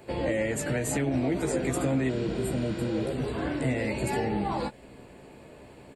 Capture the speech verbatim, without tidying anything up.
É, esclareceu muito essa questão de, é, questão